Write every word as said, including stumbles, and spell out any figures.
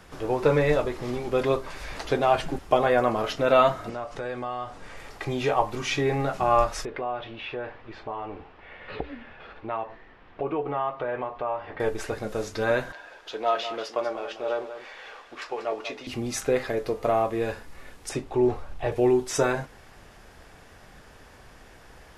Dovolte mi, abych nyní uvedl přednášku pana Jana Maršnera na téma Kníže Abdrušin a Světlá říše Ismánů. Na podobná témata, jaké vyslechnete zde, přednášíme s panem Maršnerem už na určitých místech a je to právě cyklu evoluce.